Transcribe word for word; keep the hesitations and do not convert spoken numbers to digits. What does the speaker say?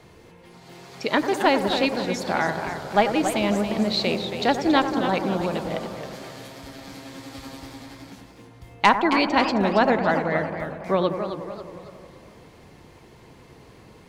To emphasize the shape of the star, lightly sand within the shape just enough to lighten the wood a bit. After reattaching the weathered hardware, roll a